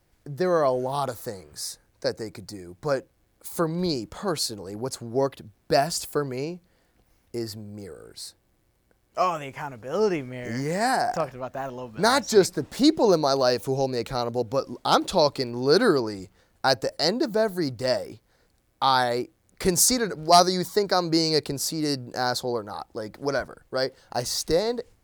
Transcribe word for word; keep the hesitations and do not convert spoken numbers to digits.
there are a lot of things that they could do, but for me personally, what's worked best for me is mirrors. Oh, the accountability mirror. Yeah. Talked about that a little bit. Not just the people in my life who hold me accountable, but I'm talking literally at the end of every day, I conceited, whether you think I'm being a conceited asshole or not, like whatever, right? I stand